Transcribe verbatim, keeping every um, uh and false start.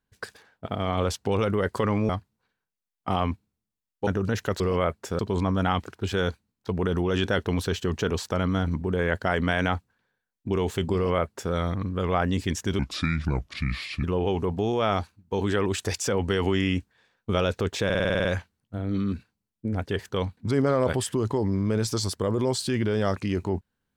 ale z pohledu ekonomů a do dneška studovat, co to znamená, protože to bude důležité, a k tomu se ještě určitě dostaneme, bude jaká jména budou figurovat ve vládních institucích na příští dlouhou dobu a bohužel už teď se objevují veletoče um, na těchto. Zejména na postu jako ministerstva spravedlnosti, kde nějaký jako